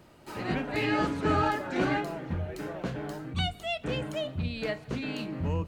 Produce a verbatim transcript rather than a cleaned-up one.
And it feels good to it. A C D C E S T